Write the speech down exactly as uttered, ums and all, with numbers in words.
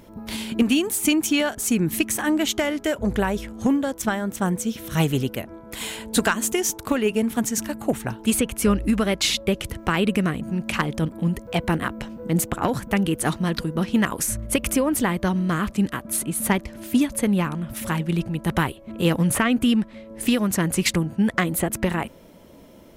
Im Dienst sind hier sieben Fixangestellte und gleich hundertzweiundzwanzig Freiwillige. Zu Gast ist Kollegin Franziska Kofler. Die Sektion Überetsch deckt beide Gemeinden Kaltern und Eppern ab. Wenn es braucht, dann geht's auch mal drüber hinaus. Sektionsleiter Martin Atz ist seit vierzehn Jahren freiwillig mit dabei. Er und sein Team vierundzwanzig Stunden einsatzbereit.